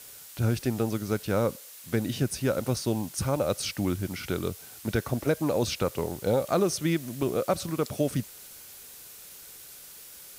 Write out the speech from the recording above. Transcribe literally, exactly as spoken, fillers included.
da habe ich denen dann so gesagt, ja, wenn ich jetzt hier einfach so einen Zahnarztstuhl hinstelle, mit der kompletten Ausstattung, ja, alles wie absoluter Profi,